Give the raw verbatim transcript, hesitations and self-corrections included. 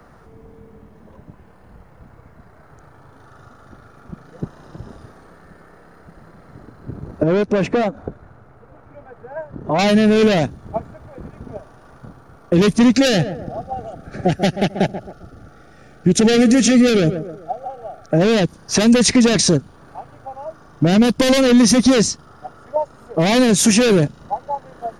Evet başkan. Aynen öyle. Elektrikli. Allah Allah. YouTube'a video çekiyorum. Allah Allah. Evet. Sen de çıkacaksın. Hangi kanal? Mehmet Balon elli sekiz. Aynen Suşehri.